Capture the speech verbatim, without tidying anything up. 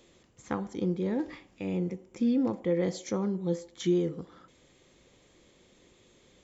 South India, and the theme of the restaurant was jail.